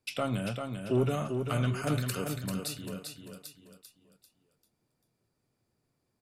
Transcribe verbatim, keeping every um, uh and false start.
Stange, Stange oder, oder einem Handgriff montiert.